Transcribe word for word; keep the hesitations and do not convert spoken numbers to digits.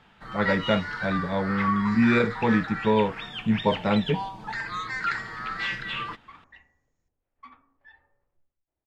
a Gaitán, a, a un líder político importante.